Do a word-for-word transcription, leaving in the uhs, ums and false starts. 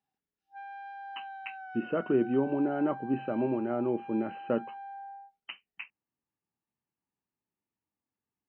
bisatu eby'omunaana kubisaamu munaana ofuna ssatu.